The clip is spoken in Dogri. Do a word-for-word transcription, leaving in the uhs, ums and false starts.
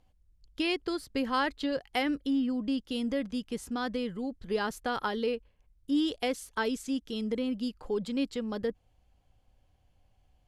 केह् तुस बिहार च ऐम्मईयूडी केंदर दी किसमा दे रूप रियासता आह्‌ले ईऐस्सआईसी केंदरें गी खोजने च मदद